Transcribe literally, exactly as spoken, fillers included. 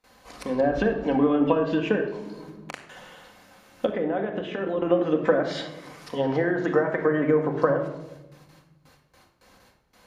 And that's it. And we'll go ahead and apply this to the shirt. Okay, now I got the shirt loaded onto the press. And here's the graphic ready to go for print.